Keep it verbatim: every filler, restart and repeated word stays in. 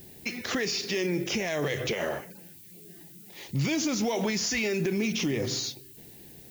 Christian character. This is what we see in Demetrius.